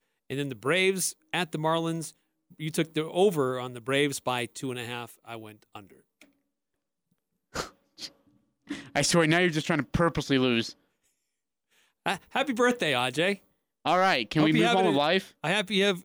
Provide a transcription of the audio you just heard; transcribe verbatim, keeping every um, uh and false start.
And then the Braves at the Marlins. You took the over on the Braves by two and a half. I went under. I swear, now you're just trying to purposely lose. Uh, happy birthday, Ajay. All right. Can Hope we move on with life? I hope you have